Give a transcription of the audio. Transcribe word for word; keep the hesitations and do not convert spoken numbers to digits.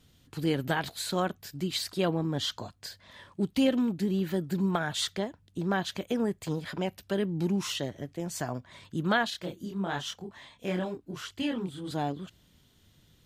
poder dar sorte, diz-se que é uma mascote. O termo deriva de masca, e masca em latim remete para bruxa, atenção. E masca e masco eram os termos usados